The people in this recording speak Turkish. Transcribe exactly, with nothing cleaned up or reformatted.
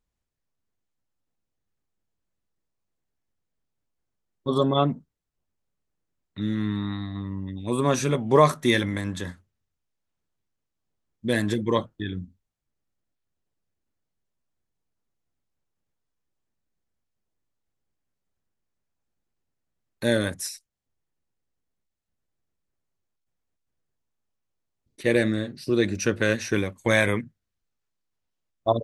O zaman hmm, o zaman şöyle Burak diyelim bence. Bence Burak diyelim. Evet. Kerem'i şuradaki çöpe şöyle koyarım.